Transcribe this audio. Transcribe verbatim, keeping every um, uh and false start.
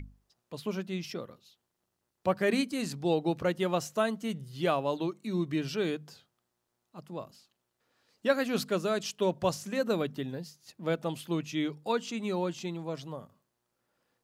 Послушайте еще раз. «Покоритесь Богу, противостаньте дьяволу, и убежит от вас». Я хочу сказать, что последовательность в этом случае очень и очень важна.